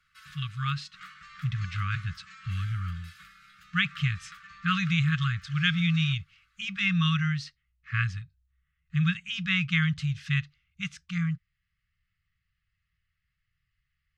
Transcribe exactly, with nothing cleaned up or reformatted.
full of rust, into a drive that's all your own. Brake kits, L E D headlights, whatever you need, eBay Motors has it. And with eBay Guaranteed Fit, it's guaranteed.